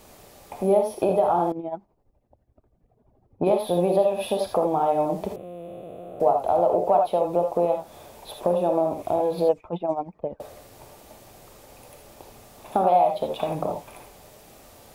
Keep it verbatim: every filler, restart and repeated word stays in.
Jest idealnie. Jezu, widzę, że wszystko mają. Układ, ale układ się odblokuje z poziomem, z poziomem tych. No wiecie czego.